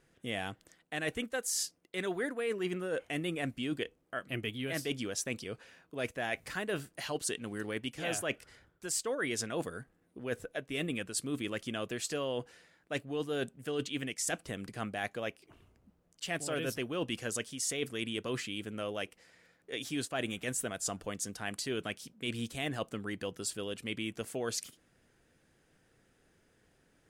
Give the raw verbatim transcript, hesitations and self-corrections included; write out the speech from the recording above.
Yeah, and I think that's, in a weird way, leaving the ending ambigu- or ambiguous. Ambiguous, thank you. Like, that kind of helps it in a weird way, because, yeah. like, the story isn't over with at the ending of this movie. Like, you know, there's still, like, will the village even accept him to come back? Like, chances well, are is- that they will, because, like, he saved Lady Eboshi, even though, like, he was fighting against them at some points in time, too. And, like, maybe he can help them rebuild this village. Maybe the Force...